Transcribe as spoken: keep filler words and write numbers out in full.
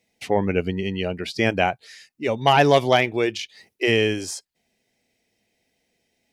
formative and you, and you understand that. You know, my love language is